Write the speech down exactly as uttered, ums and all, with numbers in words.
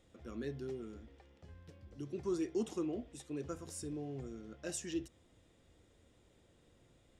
Ça permet de, de composer autrement, puisqu'on n'est pas forcément euh, assujetti